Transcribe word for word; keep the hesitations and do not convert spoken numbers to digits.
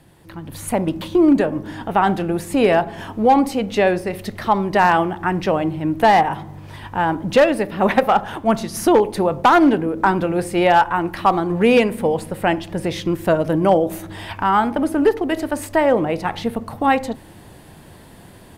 kind of semi-kingdom of Andalusia, wanted Joseph to come down and join him there. Um, Joseph, however, wanted Soult to abandon Andalusia and come and reinforce the French position further north. And there was a little bit of a stalemate, actually, for quite a